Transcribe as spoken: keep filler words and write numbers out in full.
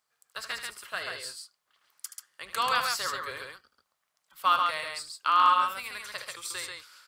let's get into players. In goal we have Sirigu. Five games. Uh, I think in the clips you'll see